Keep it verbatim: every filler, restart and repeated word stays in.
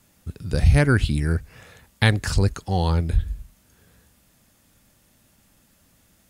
the header here and click on